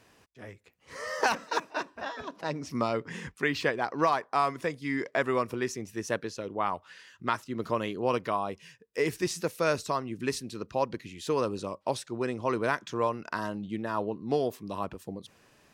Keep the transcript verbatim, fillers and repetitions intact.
Jake. Thanks, Mo. Appreciate that. Right. Um, thank you, everyone, for listening to this episode. Wow. Matthew McConaughey, what a guy. If this is the first time you've listened to the pod because you saw there was an Oscar-winning Hollywood actor on and you now want more from the High Performance